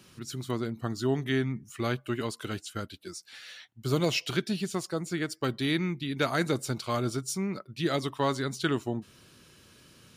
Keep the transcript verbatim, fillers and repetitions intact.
beziehungsweise in Pension gehen, vielleicht durchaus gerechtfertigt ist. Besonders strittig ist das Ganze jetzt bei denen, die in der Einsatzzentrale sitzen, die also quasi ans Telefon